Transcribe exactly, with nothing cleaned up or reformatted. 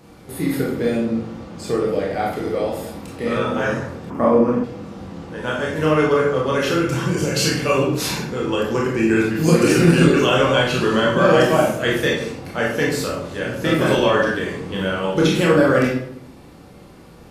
FIFA been sort of like after the golf game? Uh, I, Probably. I, you know what I, what I should have done is actually go like look at the years before this interview because I don't actually remember. No, I, I think I think so. Yeah, FIFA was a larger game, you know. But you can't remember any